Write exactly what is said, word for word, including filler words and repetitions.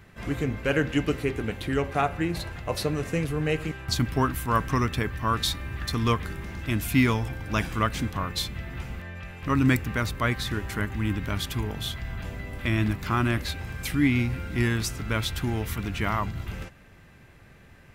We can better duplicate the material properties of some of the things we're making. It's important for our prototype parts to look and feel like production parts. In order to make the best bikes here at Trek, we need the best tools. And the Connex three is the best tool for the job.